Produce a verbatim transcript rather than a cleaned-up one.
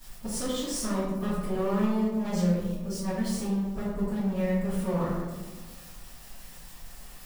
A such a sight of glory and misery was never seen by Buccaneer before.